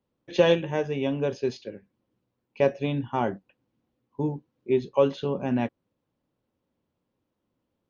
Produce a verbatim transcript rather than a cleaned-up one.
Fairchild has a younger sister, Catherine Hart, who is also an actress.